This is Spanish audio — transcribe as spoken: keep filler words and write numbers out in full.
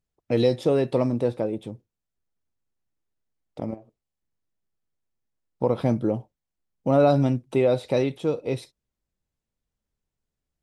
El hecho de todas las mentiras que ha dicho, también. Por ejemplo, una de las mentiras que ha dicho es